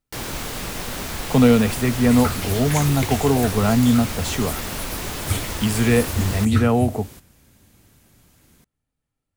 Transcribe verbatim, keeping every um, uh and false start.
このようなヒゼキヤの傲慢な心をご覧になった主は、いずれ南ユダ王国